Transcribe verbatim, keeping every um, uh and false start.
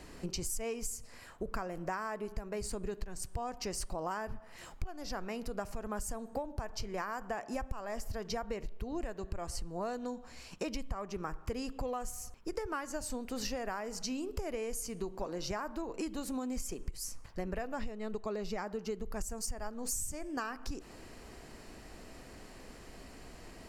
vinte e seis, o calendário e também sobre o transporte escolar, o planejamento da formação compartilhada e a palestra de abertura do próximo ano, edital de matrículas e demais assuntos gerais de interesse do colegiado e dos municípios. Lembrando, a reunião do colegiado de educação será no SENAC.